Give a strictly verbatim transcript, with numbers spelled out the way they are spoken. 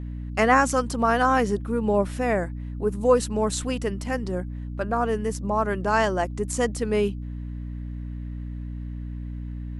And as unto mine eyes it grew more fair, with voice more sweet and tender, but not in this modern dialect, it said to me,